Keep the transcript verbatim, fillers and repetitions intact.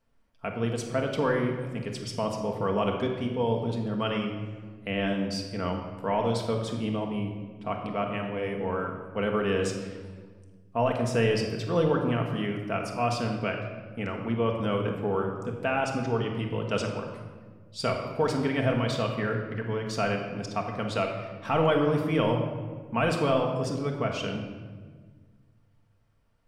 I believe it's predatory. I think it's responsible for a lot of good people losing their money. And, you know, for all those folks who email me talking about Amway or whatever it is, all I can say is if it's really working out for you, that's awesome. But, you know, we both know that for the vast majority of people, it doesn't work. So, of course, I'm getting ahead of myself here. I get really excited when this topic comes up. How do I really feel? Might as well listen to the question.